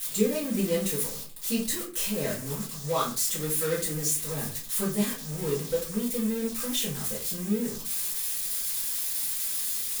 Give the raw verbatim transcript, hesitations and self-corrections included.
During the interval, he took care not once to refer to his threat, for that would but weaken the impression of it, he knew.